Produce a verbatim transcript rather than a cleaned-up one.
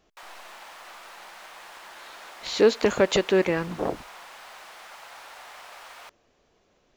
сестры хачатурян